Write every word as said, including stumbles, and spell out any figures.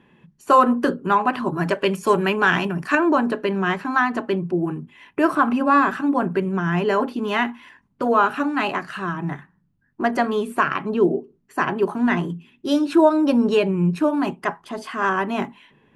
โซนตึกน้องประถมอาจจะเป็นโซนไม้ๆหน่อยข้างบนจะเป็นไม้ข้างล่างจะเป็นปูนด้วยความที่ว่าข้างบนเป็นไม้แล้วทีเนี้ยตัวข้างในอาคารน่ะมันจะมีสารอยู่สารอยู่ข้างในยิ่งช่วงเย็นๆช่วงไหนกลับช้าๆเนี่ย